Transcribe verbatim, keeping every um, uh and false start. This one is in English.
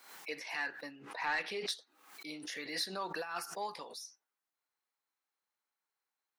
It had been packaged in traditional glass bottles.